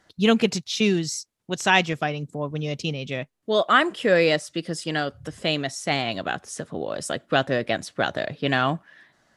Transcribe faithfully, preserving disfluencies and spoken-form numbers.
you don't get to choose what side you're fighting for when you're a teenager. Well, I'm curious because, you know, the famous saying about the Civil War is like brother against brother, you know?